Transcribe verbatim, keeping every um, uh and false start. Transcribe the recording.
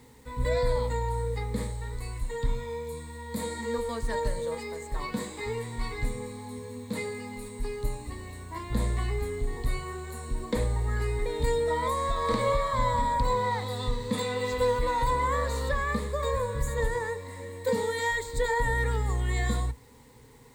Nu pot să cânt jos pe scaun.